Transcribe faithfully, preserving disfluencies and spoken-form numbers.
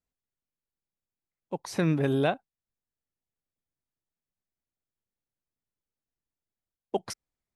اقسم بالله. اقسم